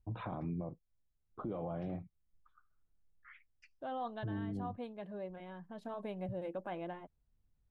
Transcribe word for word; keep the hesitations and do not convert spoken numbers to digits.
ต้องถามแบบเผื่อไว้ไงก็ลองก็อืได้ชอบเพลมงกระเทยไหมอะถ้าชอบเพลงกระเทยก็ไปก็ได้